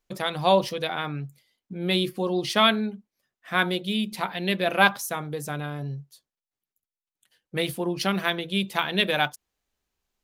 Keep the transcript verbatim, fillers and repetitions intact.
تنها شده‌ام، می فروشان همگی طعنه به رقصم بزنند. می فروشان همگی طعنه به رقص